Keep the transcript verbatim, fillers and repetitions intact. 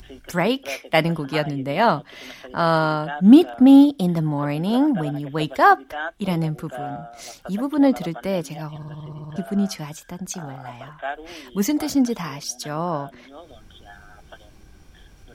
Break라는 곡이었는데요. 어, Meet me in the morning when you wake up 이라는 부분. 이 부분을 들을 때 제가 어, 기분이 좋아지던지 몰라요. 무슨 뜻인지 다 아시죠?